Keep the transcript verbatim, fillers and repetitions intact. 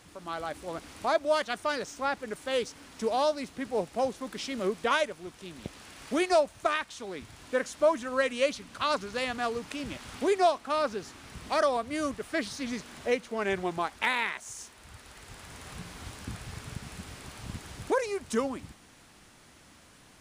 for my life woman. I watch, I find a slap in the face to all these people who post-Fukushima who died of leukemia. We know factually that exposure to radiation causes A M L leukemia. We know it causes autoimmune deficiencies, H one N one, my ass. What are you doing?